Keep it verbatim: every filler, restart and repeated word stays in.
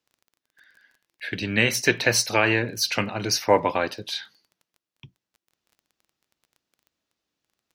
Für die nächste Testreihe ist schon alles vorbereitet.